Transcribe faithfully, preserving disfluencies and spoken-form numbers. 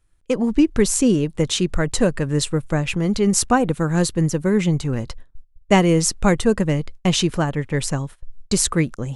It will be perceived that she partook of this refreshment in spite of her husband's aversion to it. That is, partook of it, as she flattered herself, discreetly.